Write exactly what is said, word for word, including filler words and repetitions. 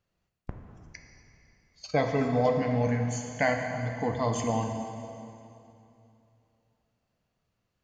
Several war memorials stand on the courthouse lawn.